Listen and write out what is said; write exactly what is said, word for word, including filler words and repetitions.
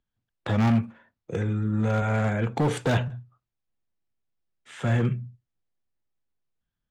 تمام. ال- الكفتة. فاهم.